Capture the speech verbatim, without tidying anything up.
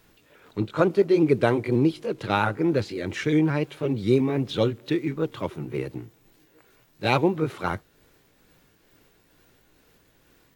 und konnte den Gedanken nicht ertragen, dass sie an Schönheit von jemand sollte übertroffen werden. Darum befragte